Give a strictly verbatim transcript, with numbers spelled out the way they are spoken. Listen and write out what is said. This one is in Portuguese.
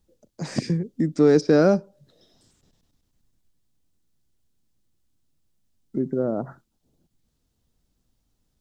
Então essa é a letra A.